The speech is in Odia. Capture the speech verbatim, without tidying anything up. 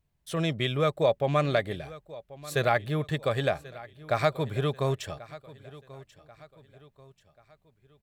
ଶୁଣି ବିଲୁଆକୁ ଅପମାନ୍ ଲାଗିଲା, ସେ ରାଗି ଉଠି କହିଲା, କାହାକୁ ଭୀରୁ କହୁଛ ।